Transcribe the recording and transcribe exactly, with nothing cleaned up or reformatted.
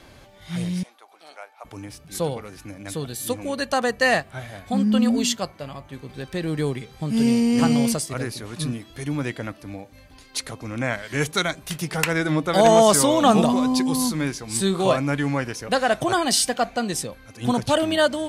はい、セントクルトラルハポネスっていうところですね。そう、そうです。そこで食べて、はいはい、本当に美味しかったなということで、ペルー料理本当に堪能させていただいて、あれですよ、別にペルーまで行かなくても近くのねレストランティティカカでも食べれますよ。ああ、そうなんだ。僕はおすすめですよ。すごい、かなりうまいですよ。だからこの話したかったんですよ。このパルミラ洞